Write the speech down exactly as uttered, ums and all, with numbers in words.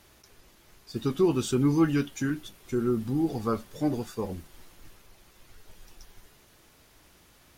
C'est autour de ce nouveau lieu de culte que le bourg va prendre forme.